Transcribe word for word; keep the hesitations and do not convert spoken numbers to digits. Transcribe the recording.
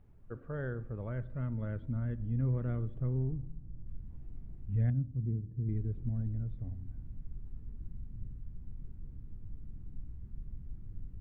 Prayer for the last time last night. You know what I was told? Janet will give it to you this morning in a song.